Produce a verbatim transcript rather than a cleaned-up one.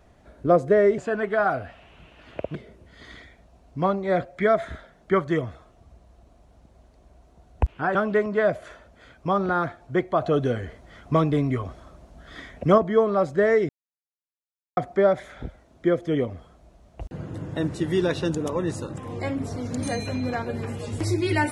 Last day, Sénégal. Manière Piof, Piof Dion. Yang Deng Jeff, man la big pato de, man Deng Dion. No Bion last day, Piof, Piof Dion. M T V, la chaîne de la Renaissance. M T V, la chaîne de la Renaissance. M T V, la